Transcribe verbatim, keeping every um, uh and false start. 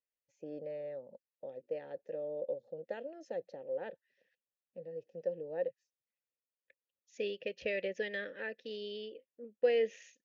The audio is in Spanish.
cine o, o al teatro o juntarnos a charlar en los distintos lugares. Sí, qué chévere suena. Aquí, pues